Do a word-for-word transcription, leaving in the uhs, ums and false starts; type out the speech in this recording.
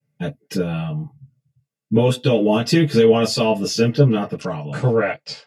that um, most don't want to because they want to solve the symptom, not the problem. Correct.